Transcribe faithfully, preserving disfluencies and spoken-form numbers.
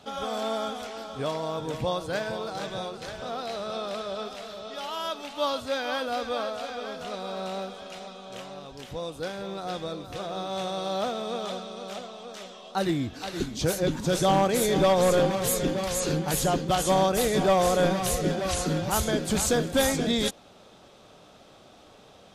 یا ابو فاضل ابوالفضل یا ابو فاضل ابوالفضل یا ابو فاضل ابوالفضل علی چه اقتداری داره، عجب بقاری داره، همه تو سفندی